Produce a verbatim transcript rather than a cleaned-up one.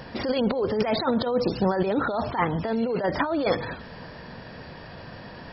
司令部曾在上周举行了联合反登陆的操演。